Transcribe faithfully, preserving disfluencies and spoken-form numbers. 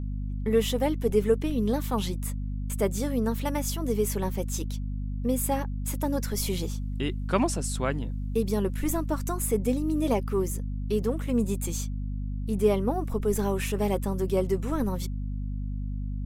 Le cheval peut développer une lymphangite, c'est-à-dire une inflammation des vaisseaux lymphatiques. Mais ça, c'est un autre sujet. Et comment ça se soigne ? Eh bien, le plus important, c'est d'éliminer la cause, et donc l'humidité. Idéalement, on proposera au cheval atteint de gale de boue un environnement